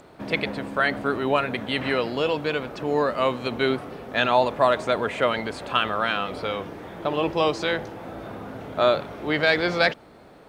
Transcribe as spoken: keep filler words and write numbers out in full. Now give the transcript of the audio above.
Ticket to Frankfurt, we wanted to give you a little bit of a tour of the booth and all the products that we're showing this time around. So come a little closer. Uh, we've this is actually